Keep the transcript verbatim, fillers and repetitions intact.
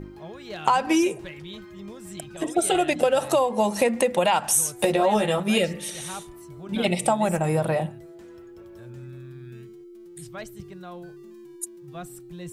Oh, yeah. A mí, baby. Yo solo me conozco con gente por apps, pero bueno, bien. Bien, está bueno la vida real. Ich weiß nicht genau, was